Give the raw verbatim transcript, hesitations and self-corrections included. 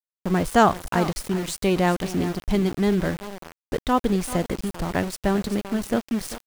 For myself, I'd as sooner stayed out as an independent member, but Daubeny said that he thought I was bound to make myself useful.